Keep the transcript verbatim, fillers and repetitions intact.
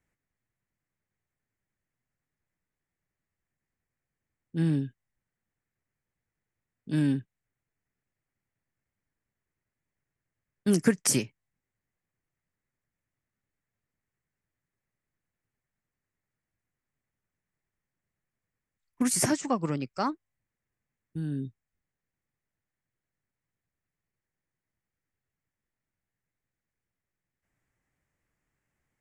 음, 음, 음, 그렇지. 그렇지, 사주가 그러니까. 음,